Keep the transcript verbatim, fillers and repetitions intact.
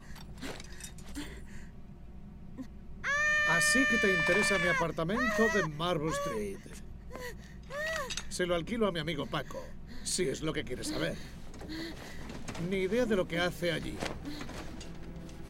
Así que te interesa mi apartamento de Marble Street. Se lo alquilo a mi amigo Paco, si es lo que quieres saber. Ni idea de lo que hace allí.